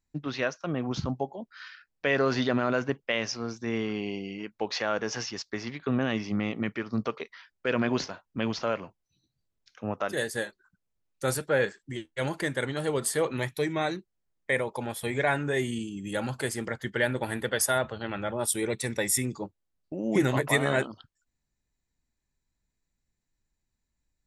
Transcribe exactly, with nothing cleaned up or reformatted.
entusiasta, me gusta un poco, pero si ya me hablas de pesos, de boxeadores así específicos, men, ahí sí me, me pierdo un toque, pero me gusta, me gusta verlo como Sí, tal. sí. Entonces, pues, digamos que en términos de boxeo no estoy mal, pero como soy grande y digamos que siempre estoy peleando con gente pesada, pues me mandaron a subir ochenta y cinco y Uy, no me tienen, papá.